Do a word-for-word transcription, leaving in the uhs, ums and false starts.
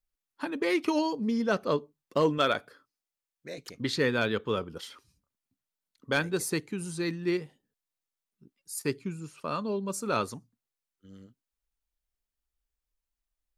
Hani belki o milat al alınarak Belki. bir şeyler yapılabilir. Bende Belki. sekiz yüz elli sekiz yüz falan olması lazım. Hı.